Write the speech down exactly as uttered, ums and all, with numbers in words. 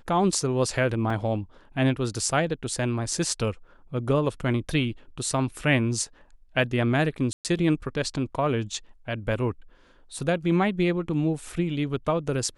council was held in my home, and it was decided to send my sister, a girl of twenty-three, to some friends at the American Syrian Protestant College at Beirut, so that we might be able to move freely without the responsibility